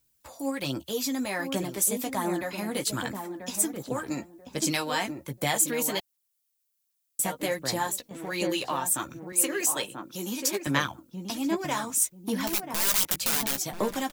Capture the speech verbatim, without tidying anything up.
Supporting Asian American and Pacific Islander Heritage Month. It's important. But you know what? The best reason is that they're just really awesome. Seriously, you need to check them out. And you know what else? You have a great opportunity to open up